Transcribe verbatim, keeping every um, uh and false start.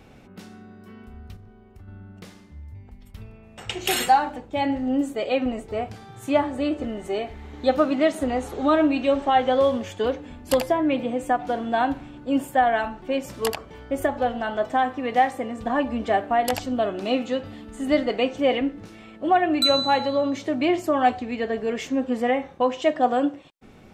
Bu şekilde artık kendiniz de evinizde siyah zeytininizi yapabilirsiniz. Umarım videom faydalı olmuştur. Sosyal medya hesaplarımdan, Instagram, Facebook hesaplarından da takip ederseniz daha güncel paylaşımlarım mevcut. Sizleri de beklerim. Umarım videom faydalı olmuştur. Bir sonraki videoda görüşmek üzere. Hoşça kalın.